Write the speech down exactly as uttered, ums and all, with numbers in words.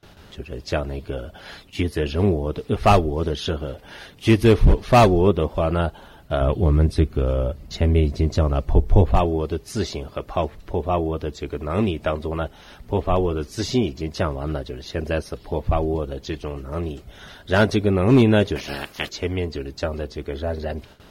就是讲那个抉择人我的法我的时候，抉择法我的话呢，呃，我们这个前面已经讲了破破法我的自信和破破法我的这个能力当中呢，破法我的自信已经讲完了，就是现在是破法我的这种能力。然后这个能力呢，就是前面就是讲的这个冉冉